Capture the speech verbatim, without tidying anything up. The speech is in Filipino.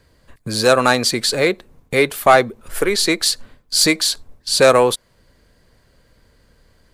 zero nine six eight, eight five three six, six zero